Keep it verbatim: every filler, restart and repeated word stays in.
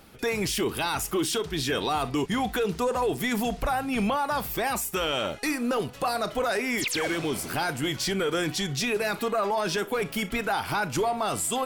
Tem churrasco, chopp gelado e o cantor ao vivo pra animar a festa. E não para por aí, teremos rádio itinerante direto da loja com a equipe da Rádio Amazônia